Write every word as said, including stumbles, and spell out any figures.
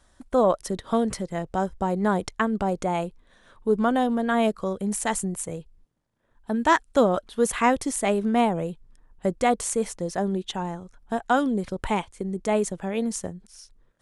Thoughts had haunted her both by night and by day, with monomaniacal incessancy. And that thought was how to save Mary, her dead sister's only child, her own little pet in the days of her innocence.